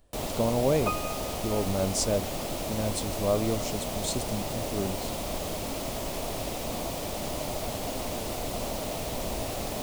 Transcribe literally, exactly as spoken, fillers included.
"It's gone away," the old man said, in answer to Alyosha's persistent inquiries.